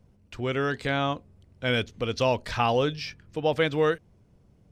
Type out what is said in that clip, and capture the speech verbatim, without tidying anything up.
Twitter account, and it's but it's all college football fans. Where